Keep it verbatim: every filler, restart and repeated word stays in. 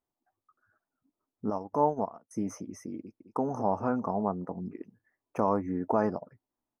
劉江華致辭時恭賀香港運動員載譽歸來